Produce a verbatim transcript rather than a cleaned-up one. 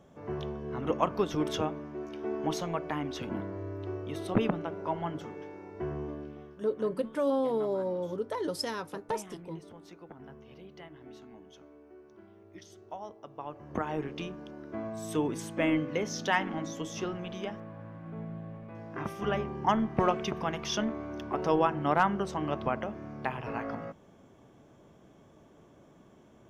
हाम्रो अर्को झुट छ, मसँग टाइम छैन। यो सबैभन्दा कमन झुट। Lo, lo encuentro brutal, o sea, fantástico. हामीले सोचेको भन्दा धेरै टाइम हामीसँग हुन्छ। It's all about priority. So spend less time on social media. आफूलाई अनप्रोडक्टिभ कनेक्सन अथवा नराम्रो सङ्गतबाट टाढा राखौँ।